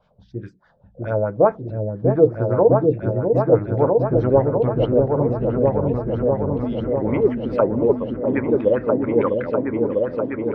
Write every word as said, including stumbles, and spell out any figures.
через двадцать идет тренировка, умеешь писать ноты или внедряется в пример.